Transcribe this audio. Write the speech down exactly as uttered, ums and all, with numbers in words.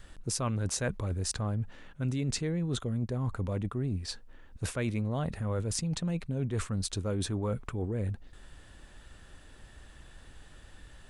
The sun had set by this time, and the interior was growing darker by degrees. The fading light, however, seemed to make no difference to those who worked or read.